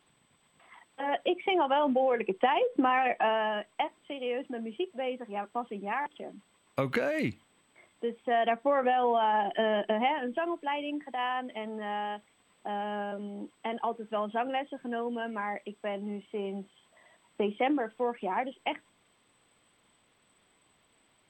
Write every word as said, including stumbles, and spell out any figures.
Uh, ik zing al wel een behoorlijke tijd, maar uh, echt serieus met muziek bezig, ja, pas een jaartje. Oké. Okay. Dus uh, daarvoor wel uh, uh, uh, een zangopleiding gedaan en, uh, um, en altijd wel zanglessen genomen. Maar ik ben nu sinds december vorig jaar, dus echt